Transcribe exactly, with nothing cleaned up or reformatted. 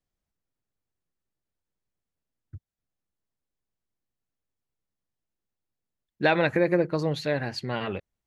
لا، ما انا كده كده كاظم الساهر هسمع له.